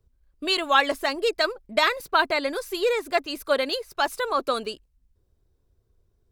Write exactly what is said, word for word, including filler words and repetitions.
మీరు వాళ్ళ సంగీతం, డాన్స్ పాఠాలను సీరియస్గా తీస్కోరని స్పష్టమౌతోంది.